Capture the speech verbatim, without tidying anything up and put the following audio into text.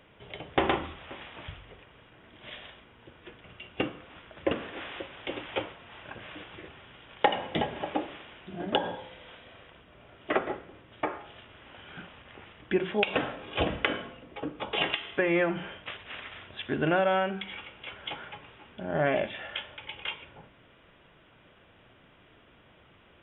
Beautiful. Bam. Screw the nut on. Alright.